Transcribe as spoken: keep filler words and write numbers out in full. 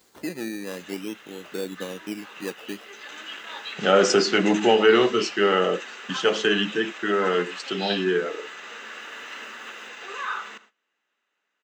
Un vélo pour aller dans la ville, s'il y a plus. Ouais, ça se fait beaucoup en vélo parce que euh, ils cherchent à éviter que euh, justement il y ait euh,